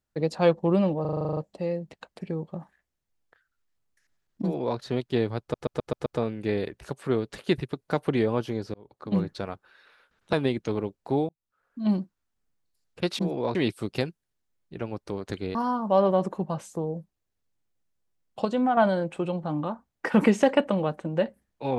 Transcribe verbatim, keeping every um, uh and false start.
되게 잘 고르는 것 같아, 디카프리오가. 응. 또 막 재밌게 봤던 게 디카프리오, 특히 디카프리오 영화 중에서 그거 응. 있잖아. 타이타닉도 그렇고 응. 캐치 응. 미 이프 캔 이런 것도 되게. 아, 맞아. 나도 그거 봤어. 거짓말하는 조종사인가? 그렇게 시작했던 것 같은데? 어